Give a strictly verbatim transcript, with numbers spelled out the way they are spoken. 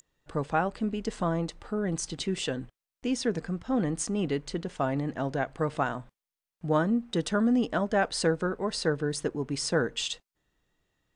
Profile can be defined per institution. These are the components needed to define an L D A P profile. one. Determine the L D A P server or servers that will be searched.